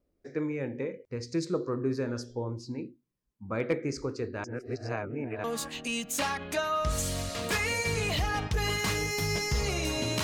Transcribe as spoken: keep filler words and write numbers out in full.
వాజెక్టమీ అంటే టెస్టిస్ లో ప్రొడ్యూస్ అయిన స్పర్మ్స్ ని బయటకు తీసుకొచ్చే దాన్ని